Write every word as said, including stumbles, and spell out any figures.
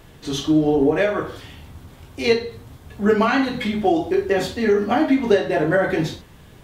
to school or whatever, it reminded people, it reminded people that, that Americans